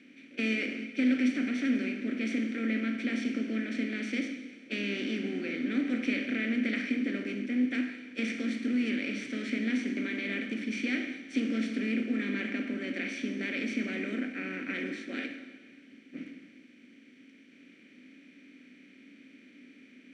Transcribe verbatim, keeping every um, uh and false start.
eh, qué es lo que está pasando y por qué es el problema clásico con los enlaces eh, y Google, ¿no? Porque realmente la gente lo que intenta es construir estos enlaces de manera artificial sin construir una marca por detrás, sin dar ese valor a, al usuario.